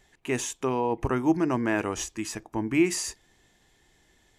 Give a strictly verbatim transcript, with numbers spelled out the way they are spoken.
Και στο προηγούμενο μέρος της εκπομπής